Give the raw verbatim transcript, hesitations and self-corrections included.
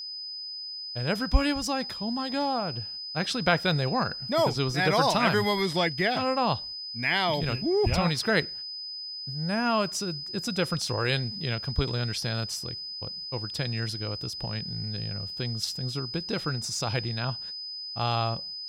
And everybody was like, oh my God. Actually, back then they weren't. No, because it was a different all. time. Everyone was like, yeah. Not at all. Now, you know, woo, Tony's yeah. great. Now it's a it's a different story, and you know, completely understand that's like what over ten years ago at this point, and you know, things things are a bit different in society now. Uh,